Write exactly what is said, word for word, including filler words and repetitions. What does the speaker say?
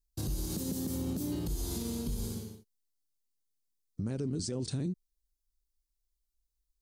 Mademoiselle Tang?